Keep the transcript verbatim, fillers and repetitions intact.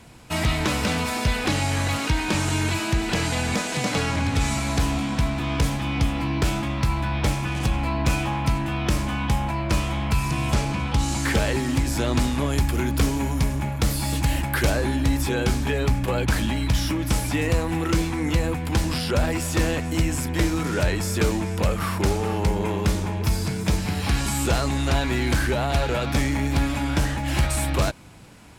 Калі за мной прыйдуць, калі цябе паклічуць цемры, не пужайся і збірайся ў паход. За намі гарады